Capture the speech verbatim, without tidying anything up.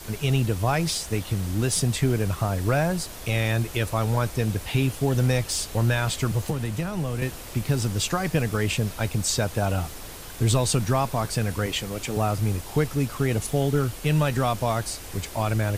on any device. They can listen to it in high res, and if I want them to pay for the mix or master before they download it, because of the Stripe integration, I can set that up. There's also Dropbox integration, which allows me to quickly create a folder in my Dropbox, which automatically